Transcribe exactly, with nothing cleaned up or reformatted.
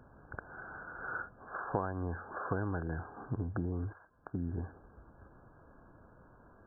фанни фэмили геймс тиви